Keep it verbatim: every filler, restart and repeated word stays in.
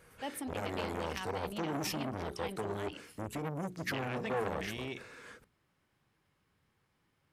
That's something that may happen, you know, a handful of times in life. Ülkenin büyük bir çoğunluğunda ulaştı.